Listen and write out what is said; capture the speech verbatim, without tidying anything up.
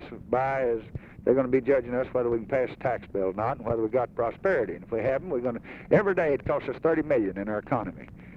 by is they're going to be judging us whether we can pass a tax bill or not, and whether we got prosperity. And if we haven't, we're going to, every day it costs us thirty million dollars in our economy.